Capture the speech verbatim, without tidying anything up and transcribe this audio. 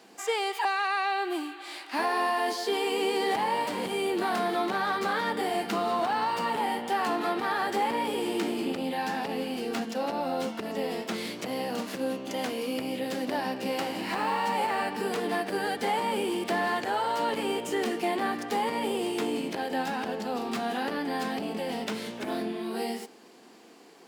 Se farmi hashire今のままで壊れたままでいい未来は遠くで手を振っているだけ早くなくていいたどり着けなくていいただ止まらないで Run with